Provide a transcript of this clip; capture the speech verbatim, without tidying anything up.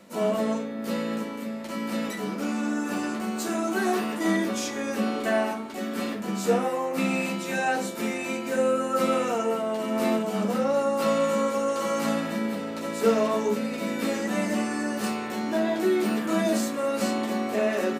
It's only just begun. So here it is, Merry Christmas, everyone.